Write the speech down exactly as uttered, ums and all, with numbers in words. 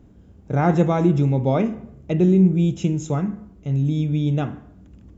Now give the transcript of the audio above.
Rajabali Jumabhoy Adelene Wee Chin Suan and Lee Wee Nam